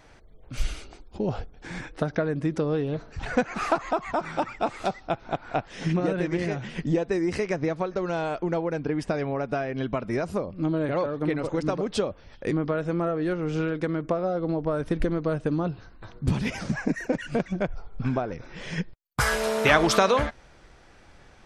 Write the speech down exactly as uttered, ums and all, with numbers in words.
Uy, estás calentito hoy, ¿eh? Madre ya te mía. Dije, ya te dije que hacía falta una, una buena entrevista de Morata en el partidazo. No me, claro, claro que, que me, nos cuesta me, mucho. Me parece maravilloso. Eso es el que me paga como para decir que me parece mal. Vale. Vale. ¿Te ha gustado?